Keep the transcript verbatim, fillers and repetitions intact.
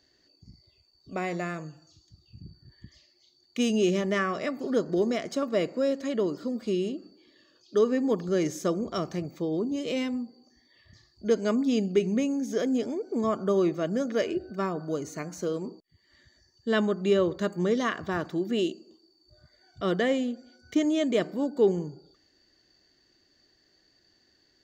Bài làm. Kỳ nghỉ hè nào em cũng được bố mẹ cho về quê thay đổi không khí. Đối với một người sống ở thành phố như em, được ngắm nhìn bình minh giữa những ngọn đồi và nương rẫy vào buổi sáng sớm là một điều thật mới lạ và thú vị. Ở đây, thiên nhiên đẹp vô cùng.